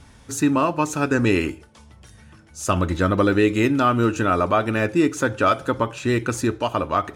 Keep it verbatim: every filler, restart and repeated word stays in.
සීමා වසහදමේ. සමගි ජනබලවේගයෙන් නාම යෝජනා ලබාගෙන ඇති එක්සත් ජාතික පක්ෂයේ එකසිය පහළොවක්